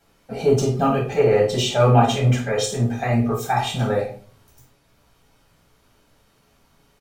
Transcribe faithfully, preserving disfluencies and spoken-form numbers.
He did not appear to show much interest in playing professionally.